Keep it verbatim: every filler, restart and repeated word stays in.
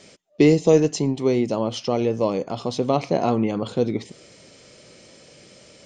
Beth oeddet ti'n dweud am Awstralia ddoe, achos efallai awn ni am ychydig wythnosau?